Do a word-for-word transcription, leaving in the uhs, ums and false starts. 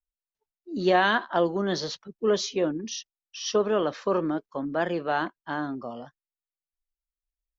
Hi ha algunes especulacions sobre la forma com va arribar a Angola.